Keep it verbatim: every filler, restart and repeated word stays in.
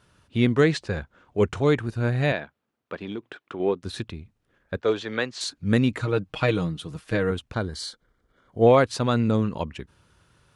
He embraced her, or toyed with her hair, but he looked toward the city, at those immense, many-colored pylons of the pharaoh's palace, or at some unknown object.